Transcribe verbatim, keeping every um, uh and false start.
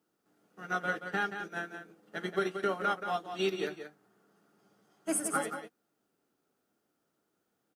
for another attempt, and then everybody showed up, all the media. This is right.